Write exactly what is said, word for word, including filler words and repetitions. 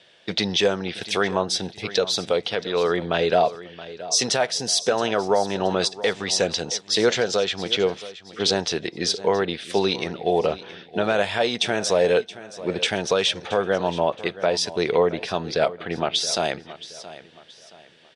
lived in Germany for three months and picked up some vocabulary made up. Syntax and spelling are wrong in almost every sentence, so your translation which you have presented is already fully in order. No matter how you translate it, with a translation program or not, it basically already comes out pretty much the same.